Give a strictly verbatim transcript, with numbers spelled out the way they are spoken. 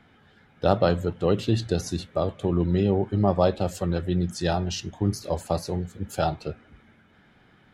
Dabei wird deutlich, dass sich Bartolomeo immer weiter von der venezianischen Kunstauffassung entfernte.